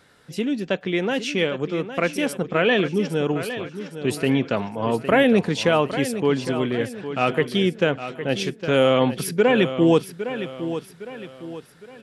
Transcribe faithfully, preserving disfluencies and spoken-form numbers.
Эти люди так или иначе вот этот протест направляли в нужное русло. То есть они там правильные кричалки использовали, какие-то, значит, пособирали пот.